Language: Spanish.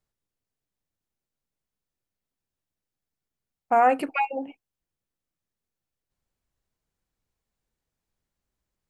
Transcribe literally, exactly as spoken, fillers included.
Ay, qué padre.